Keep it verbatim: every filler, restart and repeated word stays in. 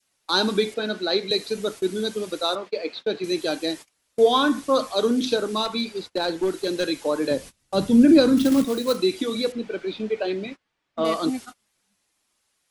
I am a big fan of live lecture, but फिर भी मैं तुम्हें बता रहा हूँ कि एक्स्ट्रा चीजें क्या क्या है। क्वांट फॉर अरुण शर्मा भी इस डैशबोर्ड के अंदर रिकॉर्डेड है। और तुमने भी अरुण शर्मा थोड़ी बहुत देखी होगी अपनी प्रिपरेशन के टाइम में।